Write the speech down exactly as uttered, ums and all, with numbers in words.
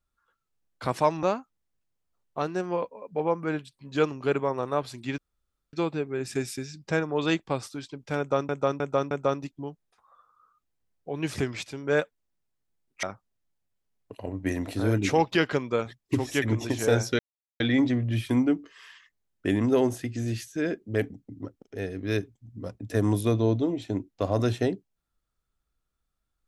Kafamda annem ve babam böyle canım garibanlar ne yapsın? Girdi odaya böyle sessiz sessiz. Bir tane mozaik pasta üstüne bir tane dandik dandik dandik dandik mum. Onu üflemiştim ve Abi benimki de evet, öyle. çok yakındı. Çok yakındı Seninki sen şeye. söyleyince bir düşündüm. Benim de on sekiz işte. Ben, e, bir de ben Temmuz'da doğduğum için daha da şey.